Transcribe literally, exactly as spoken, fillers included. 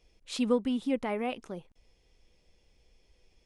She will be here directly.